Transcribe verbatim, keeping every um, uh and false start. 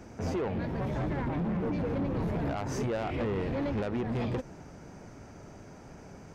hacia eh, la Virgen que